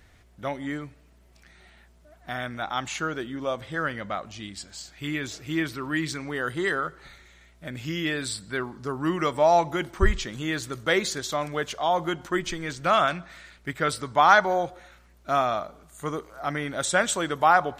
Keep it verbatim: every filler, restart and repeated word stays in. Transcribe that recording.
Don't you? And I'm sure that you love hearing about Jesus. He is, he is the reason we are here. And he is the, the root of all good preaching. He is the basis on which all good preaching is done. Because the Bible, uh, for the, I mean, essentially the Bible